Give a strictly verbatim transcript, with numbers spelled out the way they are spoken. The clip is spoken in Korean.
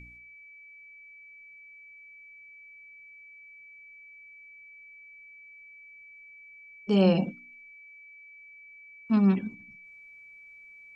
네. 음.